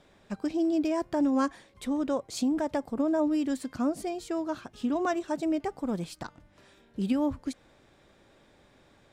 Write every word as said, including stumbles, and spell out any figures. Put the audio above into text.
作品に出会ったのはちょうど新型コロナウイルス感染症が広まり始めた頃でした。医療福祉